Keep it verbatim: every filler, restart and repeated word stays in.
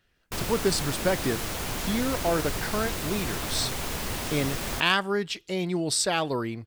To put this in perspective, here are the current leaders in average annual salary